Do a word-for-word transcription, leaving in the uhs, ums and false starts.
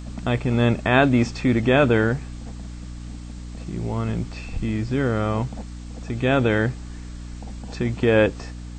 I can then add these two together, T one and T zero together, to get